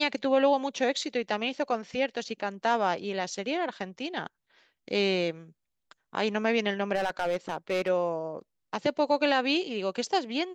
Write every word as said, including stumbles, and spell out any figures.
que tuvo luego mucho éxito y también hizo conciertos y cantaba, y la serie era argentina. Eh, ay, no me viene el nombre a la cabeza, pero hace poco que la vi y digo, ¿qué estás viendo?